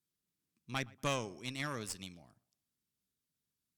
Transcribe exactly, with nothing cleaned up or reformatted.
my bow and arrows anymore.